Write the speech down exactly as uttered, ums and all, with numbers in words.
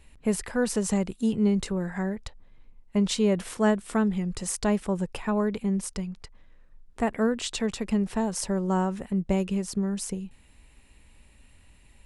His curses had eaten into her heart, and she had fled from him to stifle the coward instinct that urged her to confess her love and beg his mercy.